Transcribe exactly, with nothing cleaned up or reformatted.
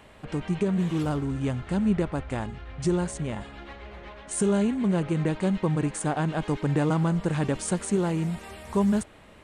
atau tiga minggu lalu yang kami dapatkan, jelasnya. Selain mengagendakan pemeriksaan atau pendalaman terhadap saksi lain, Komnas